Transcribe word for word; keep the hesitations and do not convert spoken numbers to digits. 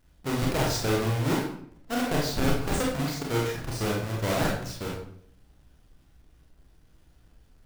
Dedicasse per lui al